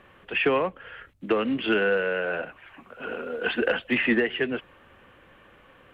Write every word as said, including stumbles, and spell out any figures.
això, doncs, eh, es, es decideixen